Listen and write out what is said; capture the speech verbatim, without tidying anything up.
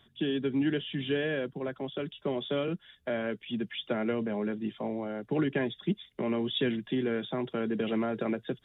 qui est devenu le sujet pour la console qui console. Euh, puis depuis ce temps-là, ben, on lève des fonds euh, pour le camp Estrie. On a aussi ajouté le centre d'hébergement alternatif